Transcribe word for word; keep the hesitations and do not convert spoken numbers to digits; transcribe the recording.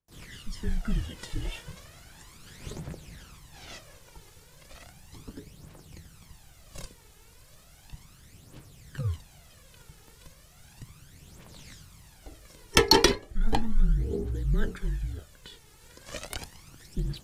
He's very good at it today. Another one, they might try to do that.